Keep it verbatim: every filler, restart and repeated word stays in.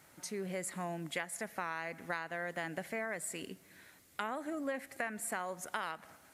to his home justified rather than the Pharisee. All who lift themselves up